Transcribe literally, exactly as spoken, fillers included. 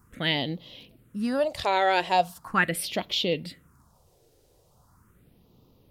plan. You and Kara have quite a structured